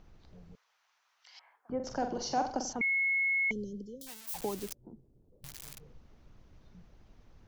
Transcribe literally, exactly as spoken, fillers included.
Детская площадка самая, где она находится?